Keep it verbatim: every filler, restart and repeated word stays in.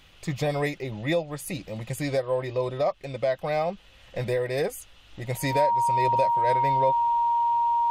to generate a real receipt. And we can see that it already loaded up in the background. And there it is. We can see that. Just enable that for editing real quick.